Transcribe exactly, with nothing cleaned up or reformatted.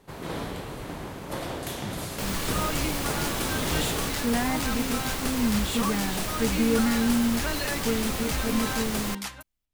Claro, yo creo que con música ya, pues viven ahí, pueden ser como que